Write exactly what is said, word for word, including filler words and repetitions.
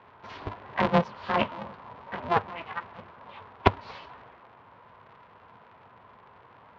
I was frightened of what might happen.